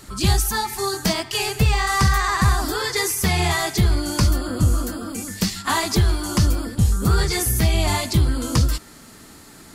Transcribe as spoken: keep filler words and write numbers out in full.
Dieu s'en foutait qui bien, who just say I do, I do, who just say I do.